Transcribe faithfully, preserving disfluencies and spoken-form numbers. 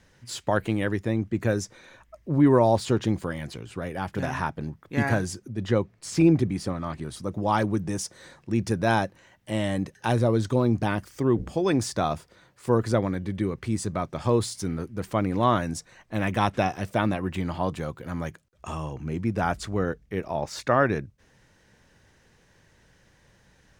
sparking everything because we were all searching for answers, right, after yeah. that happened yeah. because the joke seemed to be so innocuous. Like, why would this lead to that? And as I was going back through pulling stuff for, because I wanted to do a piece about the hosts and the, the funny lines, and I got that, I found that Regina Hall joke, and I'm like, oh, maybe that's where it all started.